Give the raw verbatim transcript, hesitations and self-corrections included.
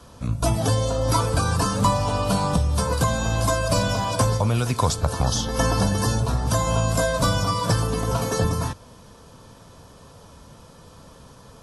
Ο Μελωδικός Σταθμός.